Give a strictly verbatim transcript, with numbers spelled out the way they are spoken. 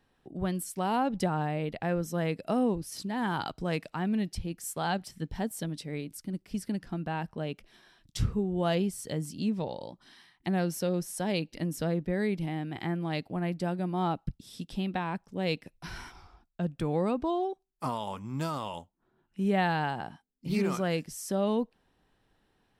when Slab died, I was like, oh, snap. Like, I'm going to take Slab to the pet cemetery. It's gonna, he's going to come back like twice as evil. And I was so psyched. And so I buried him. And like, when I dug him up, he came back like adorable. Oh, no. Yeah. He you was like so